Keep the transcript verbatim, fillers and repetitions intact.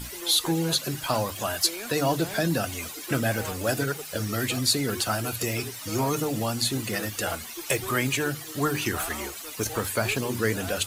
Schools and power plants, they all depend on you. No matter the weather, emergency, or time of day, you're the ones who get it done. At Grainger, we're here for you with professional-grade industrial